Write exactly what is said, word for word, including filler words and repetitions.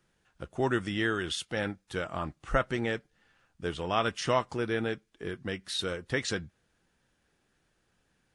A quarter of the year is spent uh, on prepping it. There's a lot of chocolate in it. It makes uh, it takes a